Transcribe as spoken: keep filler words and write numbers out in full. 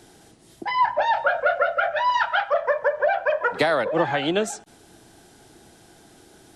Garrett. What are hyenas?